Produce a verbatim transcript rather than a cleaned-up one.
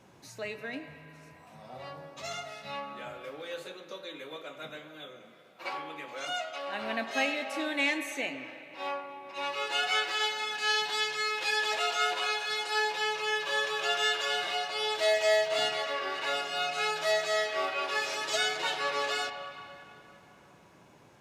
Slavery. Ya, le voy a hacer un toque y le voy a cantar también al mismo tiempo. I'm going to play your tune and sing.